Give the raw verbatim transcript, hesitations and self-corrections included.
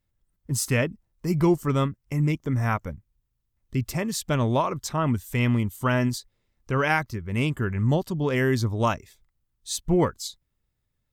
Instead, they go for them and make them happen. They tend to spend a lot of time with family and friends. They're active and anchored in multiple areas of life. Sports.